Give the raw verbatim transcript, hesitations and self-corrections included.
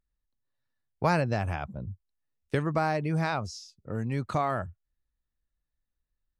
Why did that happen? If you ever buy a new house or a new car,